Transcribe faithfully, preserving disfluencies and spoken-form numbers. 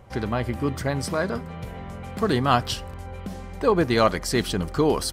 Could it make a good translator? Pretty much. There'll be the odd exception, of course,